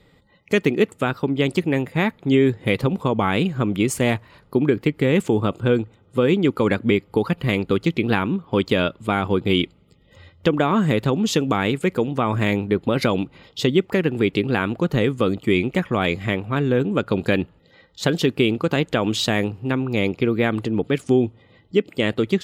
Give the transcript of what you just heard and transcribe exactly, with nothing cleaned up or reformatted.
Các tiện ích và không gian chức năng khác như hệ thống kho bãi, hầm giữ xe cũng được thiết kế phù hợp hơn với nhu cầu đặc biệt của khách hàng tổ chức triển lãm, hội chợ và hội nghị. Trong đó, hệ thống sân bãi với cổng vào hàng được mở rộng sẽ giúp các đơn vị triển lãm có thể vận chuyển các loại hàng hóa lớn và cồng kềnh. Sảnh sự kiện có tải trọng sàn năm nghìn ki lô gam trên một mét vuông, giúp nhà tổ chức